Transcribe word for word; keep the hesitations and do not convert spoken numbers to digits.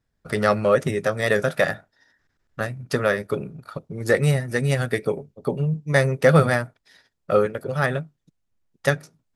Cái nhóm mới thì tao nghe được tất cả. Đấy chung là cũng không- dễ nghe dễ nghe hơn cái cũ, cũng mang kéo hồi hoang. Ừ, nó cũng hay lắm. Chắc